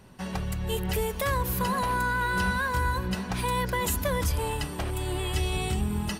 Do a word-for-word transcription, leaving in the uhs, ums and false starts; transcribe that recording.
एक दफा है बस तुझे